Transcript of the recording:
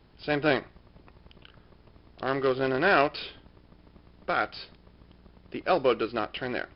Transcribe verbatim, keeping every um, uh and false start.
Same thing. Arm goes in and out, but the elbow does not turn there.